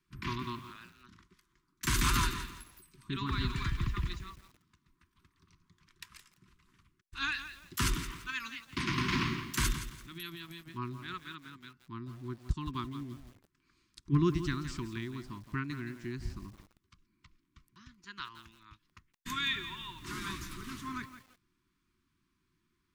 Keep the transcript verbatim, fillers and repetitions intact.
到了到了，回头外一怪，没枪没枪。哎哎，那边楼梯，牛逼牛逼牛逼牛逼！完了，没了没了没了没了！完了，我偷了把秘密，我落地捡了个手雷，我操！不然那个人直接死了。啊，你在哪啊？对哦，我就说了。